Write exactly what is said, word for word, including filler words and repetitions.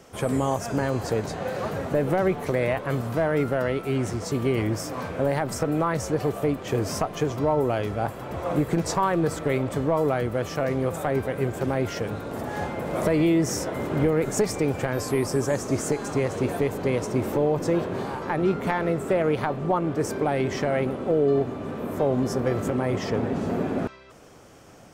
Mast mounted. They're very clear and very, very easy to use, and they have some nice little features such as rollover. You can time the screen to roll over, showing your favourite information. They use your existing transducers, S D sixty, S D fifty, S D forty, and you can in theory have one display showing all forms of information.